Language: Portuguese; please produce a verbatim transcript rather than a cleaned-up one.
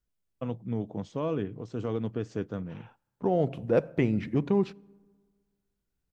No, no console ou você joga no P C também? Pronto, depende. Eu tenho